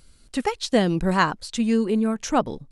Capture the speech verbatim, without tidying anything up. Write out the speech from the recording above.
to fetch them, perhaps, to you in your trouble.